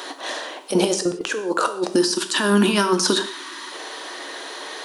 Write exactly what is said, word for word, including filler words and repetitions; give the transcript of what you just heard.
In his habitual coldness of tone, he answered,